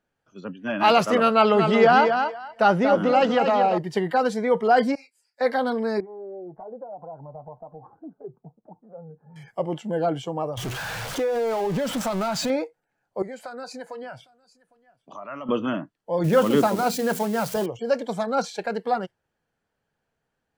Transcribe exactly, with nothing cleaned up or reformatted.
Ναι, ναι, αλλά στην αναλογία, αναλογία, τα δύο τα πλάγια, τα, οι πιτσιρικάδες, οι δύο πλάγοι έκαναν ε, καλύτερα πράγματα από αυτά που είδαν από τους μεγάλους ομάδας τους. Και ο γιος του Θανάση, ο γιος του Θανάση είναι φωνιάς. Ο Χαράλαμπος, ναι. Ο γιος του Θανάση είναι φωνιάς, τέλος. Είδα και το Θανάση σε κάτι πλάνα.